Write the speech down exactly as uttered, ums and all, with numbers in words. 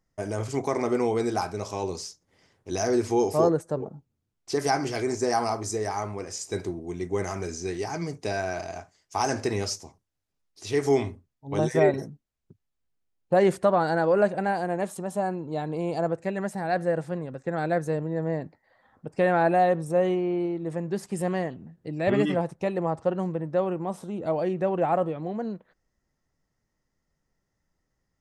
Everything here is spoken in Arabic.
لا مفيش مقارنه بينهم وبين اللي عندنا خالص. اللعيبه دي فوق فوق. خالص طبعا. شايف يا عم شغالين ازاي يا عم، بيلعبوا ازاي يا عم، والاسيستنت والاجوان عامله ازاي يا عم انت، في عالم تاني يا اسطى. انت شايفهم والله ولا ايه؟ فعلا. شايف طبعا. انا بقول لك، انا انا نفسي مثلا يعني ايه، انا بتكلم مثلا على لاعب زي رافينيا، بتكلم على لاعب زي يمين يامال، بتكلم على لاعب زي ليفاندوسكي زمان. اللعيبه ديت لو مم. هتتكلم وهتقارنهم بين الدوري المصري او اي دوري عربي عموما،